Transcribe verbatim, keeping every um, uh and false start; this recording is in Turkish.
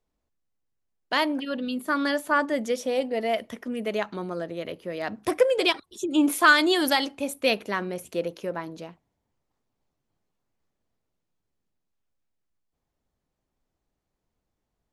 Ben diyorum insanlara sadece şeye göre takım lideri yapmamaları gerekiyor ya. Takım lideri yapmak için insani özellik testi eklenmesi gerekiyor bence.